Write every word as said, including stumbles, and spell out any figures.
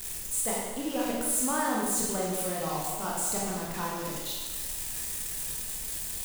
It's that idiotic smile that's to blame for it all, thought Stepan Arkadyevitch.